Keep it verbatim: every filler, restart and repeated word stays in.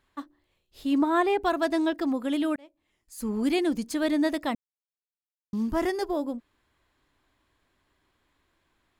ഹിമാലയ പർവ്വതങ്ങൾക്ക് മുകളിലൂടെ സൂര്യൻ ഉദിച്ചു വരുന്നത് കണ്ട് അമ്പരന്നു പോകും.